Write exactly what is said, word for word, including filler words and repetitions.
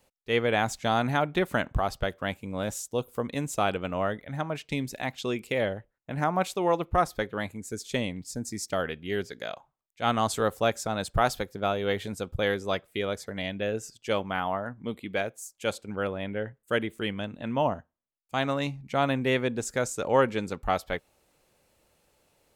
David asked John how different prospect ranking lists look from inside of an org and how much teams actually care, and how much the world of prospect rankings has changed since he started years ago. John also reflects on his prospect evaluations of players like Felix Hernandez, Joe Mauer, Mookie Betts, Justin Verlander, Freddie Freeman, and more. Finally, John and David discuss the origins of prospect